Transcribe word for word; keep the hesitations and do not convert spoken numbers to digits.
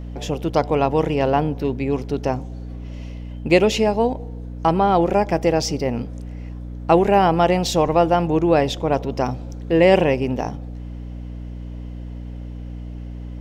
sortutako laborria lantu bihurtuta. Geroxiago, ama aurrak atera ziren. Aurra amaren sorbaldan burua eskoratuta, leher eginda.